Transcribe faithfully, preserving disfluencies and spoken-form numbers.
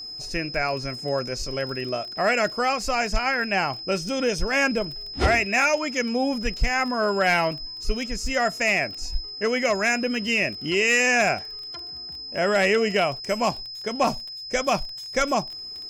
ten thousand for the celebrity luck. All right, our crowd size higher now. Let's do this random. All right, now we can move the camera around so we can see our fans. Here we go, random again. Yeah. All right, here we go. Come on, come on, come on, come on.